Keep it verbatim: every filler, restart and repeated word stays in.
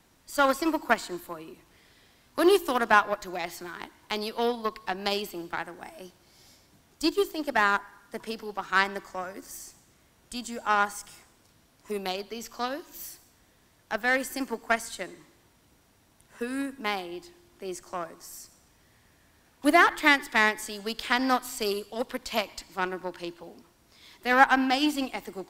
So a simple question for you. When you thought about what to wear tonight, and you all look amazing, by the way, did you think about the people behind the clothes? Did you ask who made these clothes? A very simple question. Who made these clothes? Without transparency, we cannot see or protect vulnerable people. There are amazing ethical